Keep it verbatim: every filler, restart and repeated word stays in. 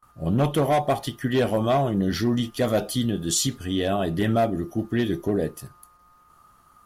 On notera particulièrement une jolie cavatine de Cyprien et d'aimables couplets de Colette.